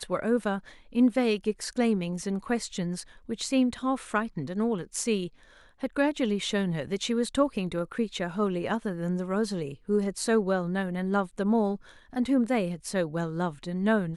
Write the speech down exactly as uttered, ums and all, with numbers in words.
acts were over, in vague exclaimings and questions, which seemed half frightened and all at sea, had gradually shown her that she was talking to a creature wholly other than the Rosalie who had so well known and loved them all, and whom they had so well loved and known.